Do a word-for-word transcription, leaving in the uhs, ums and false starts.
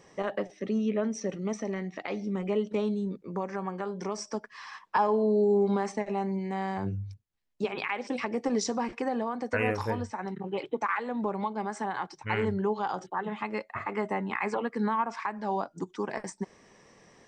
فريلانسر مثلا في اي مجال تاني بره مجال دراستك، او مثلا مم. يعني عارف الحاجات اللي شبه كده، اللي هو انت تبعد ايوه فاهم. خالص عن المجال، تتعلم برمجة مثلا او تتعلم مم. لغة او تتعلم حاجة حاجة تانية. عايزة اقولك ان انا اعرف حد هو دكتور اسنان